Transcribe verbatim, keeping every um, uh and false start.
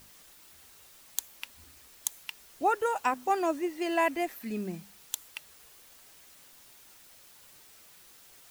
Woɖo akpɔnɔ vivi la ɖe fli me.